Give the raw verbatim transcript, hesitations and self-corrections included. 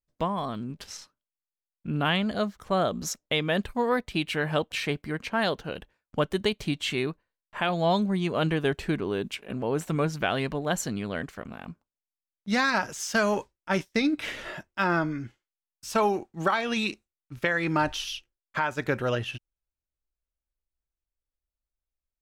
bonds. Nine of clubs. A mentor or teacher helped shape your childhood. What did they teach you? How long were you under their tutelage? And what was the most valuable lesson you learned from them? Yeah, so I think, um, so Riley very much has a good relationship